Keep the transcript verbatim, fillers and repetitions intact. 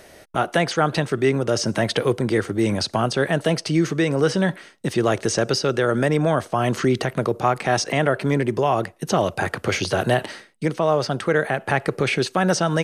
Uh, thanks, Ramtin, for being with us, and thanks to OpenGear for being a sponsor, and thanks to you for being a listener. If you like this episode, there are many more fine, free technical podcasts and our community blog. It's all at packetpushers dot net. You can follow us on Twitter at packetpushers. Find us on LinkedIn.